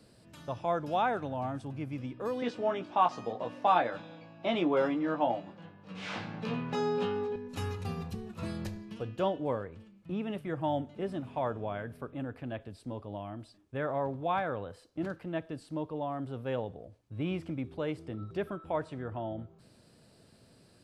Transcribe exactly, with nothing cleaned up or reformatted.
The hardwired alarms will give you the earliest warning possible of fire anywhere in your home. But don't worry, even if your home isn't hardwired for interconnected smoke alarms, there are wireless interconnected smoke alarms available. These can be placed in different parts of your home